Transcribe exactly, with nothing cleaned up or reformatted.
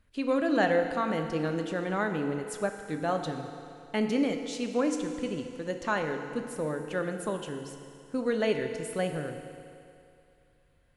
He wrote a letter commenting on the German army when it swept through Belgium, and in it she voiced her pity for the tired, footsore German soldiers who were later to slay her.